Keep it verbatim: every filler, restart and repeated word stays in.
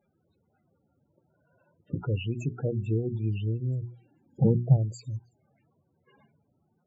Покажите, как делать движение по танцу.